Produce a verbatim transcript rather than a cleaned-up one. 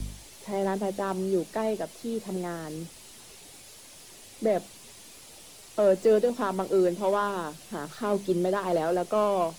ใช้ร้านประจำอยู่ใกล้กับที่ทำงานแบบเออเจอด้วยความบังเอิญเพราะว่าหาข้าวกินไม่ได้แล้วแล้วก็